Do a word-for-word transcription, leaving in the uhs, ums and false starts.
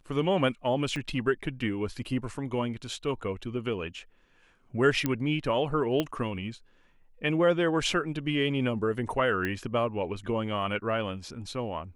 For the moment, all Mister Tebrick could do was to keep her from going into Stokoe to the village, where she would meet all her old cronies, and where there were certain to be any number of inquiries about what was going on at Rylands and so on.